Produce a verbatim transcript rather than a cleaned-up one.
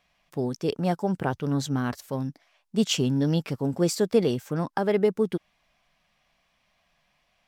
nipote mi ha comprato uno smartphone, dicendomi che con questo telefono avrebbe potuto